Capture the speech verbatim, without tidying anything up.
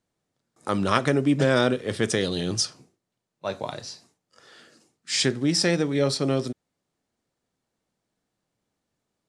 I'm not going to be mad if it's aliens. Likewise. Should we say that we also know the